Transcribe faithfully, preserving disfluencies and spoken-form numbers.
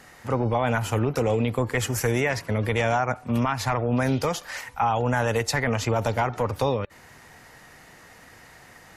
No me preocupaba en absoluto, lo único que sucedía es que no quería dar más argumentos a una derecha que nos iba a atacar por todo.